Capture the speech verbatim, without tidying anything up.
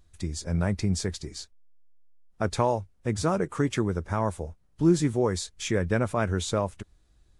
fifties and nineteen sixties. A tall, exotic creature with a powerful, bluesy voice, she identified herself